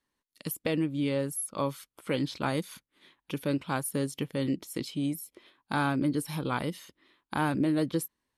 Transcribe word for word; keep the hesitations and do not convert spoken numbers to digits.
a span of years of French life, different classes, different cities, um, and just her life. Um, and I just